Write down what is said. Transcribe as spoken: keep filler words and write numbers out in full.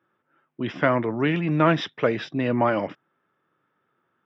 We found a really nice place near my office.